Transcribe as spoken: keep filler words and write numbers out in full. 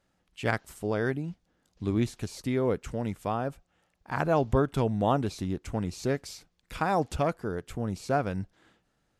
Jack Flaherty, Luis Castillo at twenty-five, Adalberto Mondesi at twenty-six, Kyle Tucker at twenty-seven,